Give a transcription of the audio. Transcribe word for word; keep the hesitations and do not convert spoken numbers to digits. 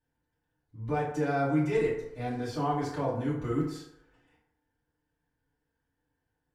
But uh, we did it, and the song is called New Boots.